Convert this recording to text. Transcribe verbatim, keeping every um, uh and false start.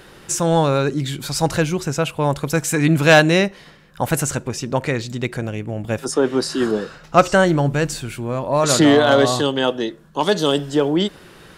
cent, euh, cent treize jours, c'est ça, je crois, un truc comme ça, que c'est une vraie année. En fait, ça serait possible. Donc, je dis des conneries. Bon, bref. Ça serait possible, ouais. Oh putain, il m'embête ce joueur. Oh là là. Ah ouais, je suis emmerdé. En fait, j'ai envie de dire oui.